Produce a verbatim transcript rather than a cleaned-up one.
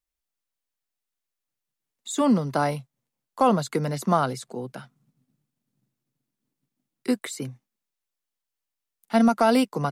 Sunnuntai, kolmaskymmenes maaliskuuta. Yksi. Hän makaa liikkumattomana